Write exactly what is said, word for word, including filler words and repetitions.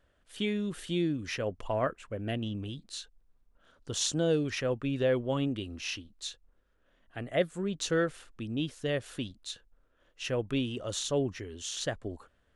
Few, few shall part where many meet. The snow shall be their winding sheet, and every turf beneath their feet shall be a soldier's sepulchre.